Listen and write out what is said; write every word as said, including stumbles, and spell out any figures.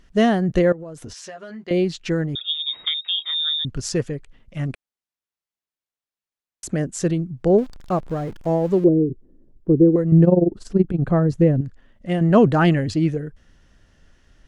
Then there was the seven days journey in Pacific, and meant sitting bolt upright all the way, for there were no sleeping cars then, and no diners either.